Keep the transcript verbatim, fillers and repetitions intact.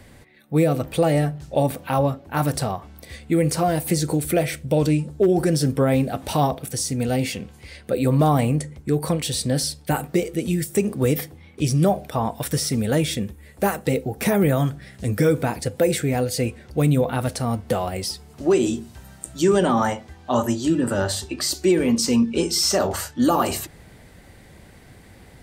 We are the player of our avatar. Your entire physical flesh, body, organs and brain are part of the simulation, but your mind, your consciousness, that bit that you think with, is not part of the simulation. That bit will carry on and go back to base reality when your avatar dies. We, you and I, are the universe experiencing itself, life.